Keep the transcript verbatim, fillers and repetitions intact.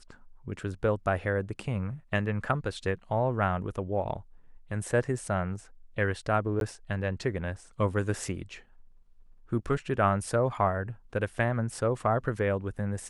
which was built by Herod the king, and encompassed it all round with a wall, and set his sons, Aristobulus and Antigonus, over the siege, who pushed it on so hard that a famine so far prevailed within the